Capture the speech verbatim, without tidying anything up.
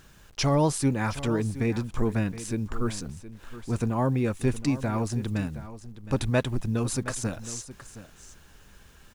Charles soon after invaded Provence in person with an army of fifty thousand men, but met with no success.